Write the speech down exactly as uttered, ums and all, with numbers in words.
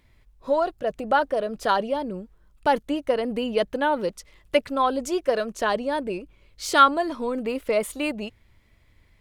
ਹੋਰ ਪ੍ਰਤਿਭਾ ਕਰਮਚਾਰੀਆਂ ਨੂੰ ਭਰਤੀ ਕਰਨ ਦੇ ਯਤਨਾਂ ਵਿੱਚ ਤਕਨਾਲੋਜੀ ਕਰਮਚਾਰੀਆਂ ਦੇ ਸ਼ਾਮਲ ਹੋਣ ਦੇ ਫੈਸਲੇ ਦੀ